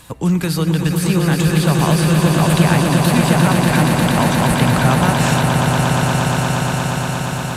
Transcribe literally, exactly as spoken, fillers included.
ungesunde Beziehung natürlich auch Auswirkungen auf die eigene Psyche haben kann und auch auf den Körper.